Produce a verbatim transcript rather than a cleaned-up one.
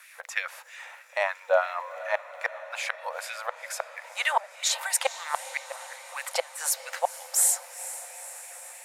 Tiff, and um, and get on the show. This is really exciting. You know, she first came on with dances with wolves.